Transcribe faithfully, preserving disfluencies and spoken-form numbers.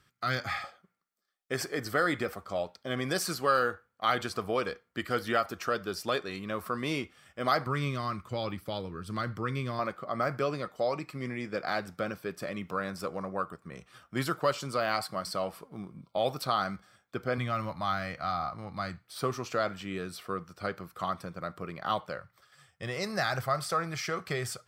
I, it's it's very difficult. And I mean, this is where I just avoid it because you have to tread this lightly. You know, for me, am I bringing on quality followers? Am I bringing on a, am I building a quality community that adds benefit to any brands that want to work with me? These are questions I ask myself all the time, depending on what my, uh, what my social strategy is for the type of content that I'm putting out there. And in that, if I'm starting to showcase